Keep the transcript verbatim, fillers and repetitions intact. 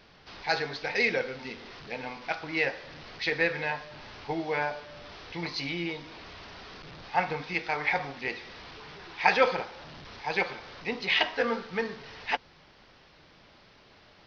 حاجه مستحيله فهمتي، لانهم اقوياء. شبابنا هو تونسيين عندهم ثقه ويحبوا بلادهم. حاجه اخرى حاجه اخرى انت حتى من من